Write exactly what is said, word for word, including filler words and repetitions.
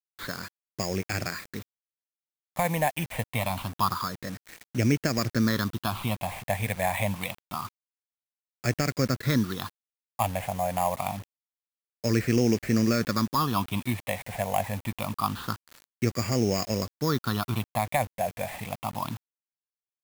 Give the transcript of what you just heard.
Pauli ärähti. Kai minä itse tiedän sen parhaiten. Ja mitä varten meidän pitää sietää sitä hirveää Henriettaa? Ai tarkoitat Henryä? Anne sanoi nauraen. Olisi luullut sinun löytävän paljonkin yhteistä sellaisen tytön kanssa, joka haluaa olla poika ja yrittää käyttäytyä sillä tavoin.